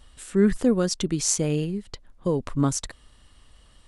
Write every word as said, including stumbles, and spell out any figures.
If Reuther was to be saved, hope must come.